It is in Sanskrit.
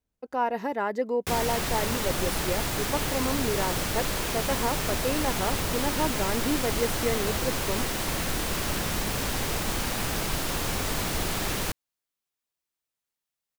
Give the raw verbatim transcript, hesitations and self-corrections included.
सर्वकारः राजगोपालाचारी वर्यस्य उपक्रमं निराकरोत्, ततः पटेलः पुनः गान्धी वर्यस्य नेतृत्वं